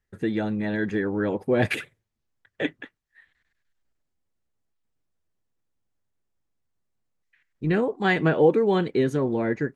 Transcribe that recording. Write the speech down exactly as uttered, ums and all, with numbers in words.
the young energy real quick. You know, my my older one is a larger